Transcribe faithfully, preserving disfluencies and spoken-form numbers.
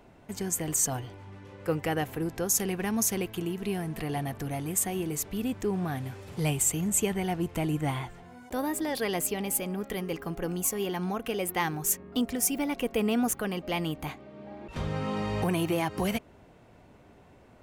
rayos del sol. Con cada fruto celebramos el equilibrio entre la naturaleza y el espíritu humano, la esencia de la vitalidad. Todas las relaciones se nutren del compromiso y el amor que les damos, inclusive la que tenemos con el planeta. Una idea puede